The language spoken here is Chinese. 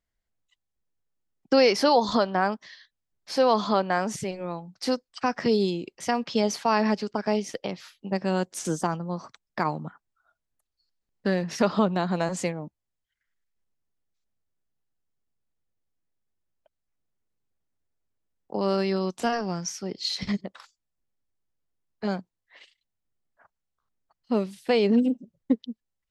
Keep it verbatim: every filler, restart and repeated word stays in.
对，所以我很难，所以我很难形容。就它可以像 P S 五，它就大概是 F 那个纸张那么高嘛。对，所以很难很难形容。我有在玩 Switch，嗯，很废的。